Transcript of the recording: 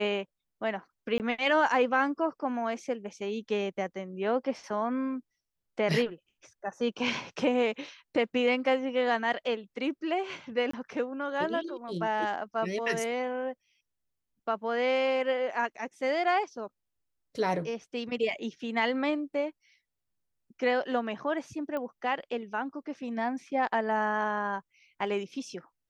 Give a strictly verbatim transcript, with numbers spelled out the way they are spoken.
eh, bueno, primero hay bancos como es el B C I que te atendió que son terribles, casi que, que te piden casi que ganar el triple de lo que uno gana como Sí, para nadie más. poder, para poder eh, a- acceder a eso. Claro, Este, y mira, y finalmente creo lo mejor es siempre buscar el banco que financia a la, al edificio.